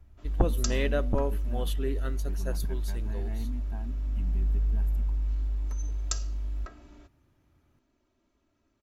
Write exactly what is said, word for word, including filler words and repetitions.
It was made up of mostly Una unsuccessful cargadera de singles. metal en vez de plástico.